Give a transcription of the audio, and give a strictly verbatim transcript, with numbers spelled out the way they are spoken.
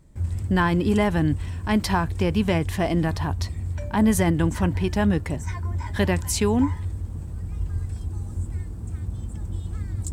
neun elf, ein Tag, der die Welt verändert hat. Eine Sendung von Peter Mücke. Redaktion